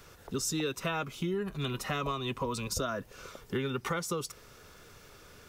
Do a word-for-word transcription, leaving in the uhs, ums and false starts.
You'll see a tab here and then a tab on the opposing side. You're going to depress those